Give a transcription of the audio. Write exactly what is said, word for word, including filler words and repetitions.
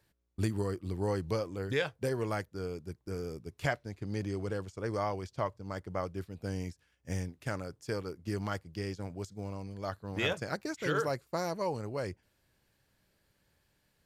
Leroy Leroy Butler. Yeah. They were like the, the the the captain committee or whatever. So they would always talk to Mike about different things and kind of tell the give Mike a gauge on what's going on in the locker room. Yeah. I guess they sure. was like five oh in a way.